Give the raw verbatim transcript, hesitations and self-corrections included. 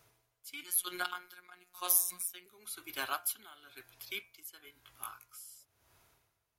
Ziel ist unter anderem eine Kostensenkung sowie der rationellere Betrieb dieser Windparks.